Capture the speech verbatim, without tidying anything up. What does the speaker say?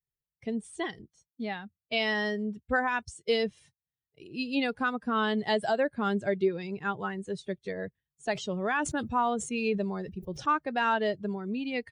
consent. Yeah. And perhaps if, you know, Comic-Con, as other cons are doing, outlines a stricter sexual harassment policy, the more that people talk about it, the more media